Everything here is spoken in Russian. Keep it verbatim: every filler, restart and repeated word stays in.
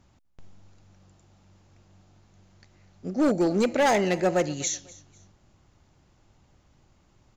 google неправильно говоришь